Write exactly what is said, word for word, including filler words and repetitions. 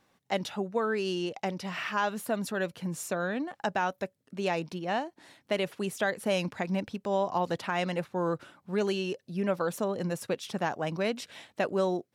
and to worry and to have some sort of concern about the the idea that if we start saying pregnant people all the time, and if we're really universal in the switch to that language, that we'll